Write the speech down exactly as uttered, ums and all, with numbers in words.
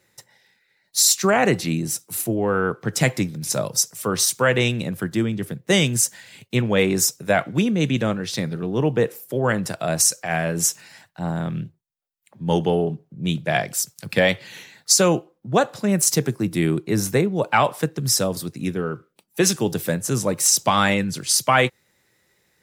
strategies for protecting themselves, for spreading and for doing different things in ways that we maybe don't understand. They're a little bit foreign to us as um, mobile meat bags, okay? So what plants typically do is they will outfit themselves with either physical defenses like spines or spikes,